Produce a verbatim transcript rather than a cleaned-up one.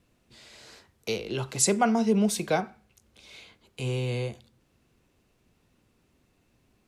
Eh, los que sepan más de música, eh,